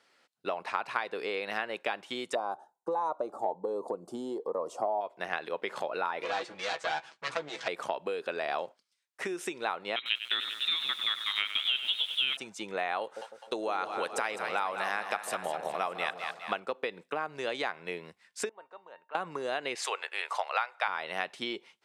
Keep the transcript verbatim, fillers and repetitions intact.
ลองท้าทายตัวเองนะฮะในการที่จะกล้าไปขอเบอร์คนที่เราชอบนะฮะหรือว่าไปขอไลน์ก็ได้ช่วงนี้อาจจะไม่ค่อยมีใครขอเบอร์กันแล้วคือสิ่งเหล่านี้จริงๆแล้วตัวหัวใจของเรานะฮะกับสมองของเราเนี่ยมันก็เป็นกล้ามเนื้ออย่างหนึ่งซึ่งมันก็เหมือนกล้ามเนื้อในส่วนอื่นๆของร่างกายนะฮะที่